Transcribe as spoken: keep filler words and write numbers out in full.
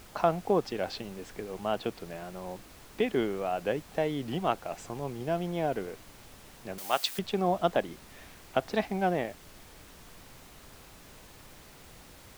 観光地らしいんですけど、まあちょっとね、あのペルーはだいたいリマかその南にあるあのマチュピチュのあたり、あっちら辺がね